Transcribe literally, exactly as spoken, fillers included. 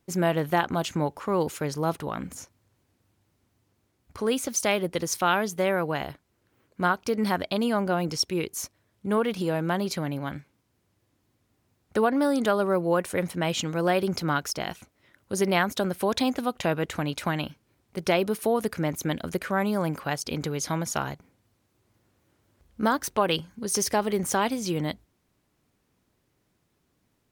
his murder that much more cruel for his loved ones. Police have stated that as far as they're aware, Mark didn't have any ongoing disputes, nor did he owe money to anyone. The one million dollars reward for information relating to Mark's death was announced on the fourteenth of October twenty twenty, the day before the commencement of the coronial inquest into his homicide. Mark's body was discovered inside his unit